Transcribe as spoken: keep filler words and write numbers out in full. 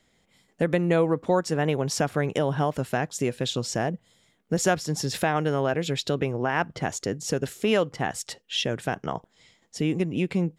There have been no reports of anyone suffering ill health effects, the officials said. The substances found in the letters are still being lab tested, so the field test showed fentanyl. So you can you can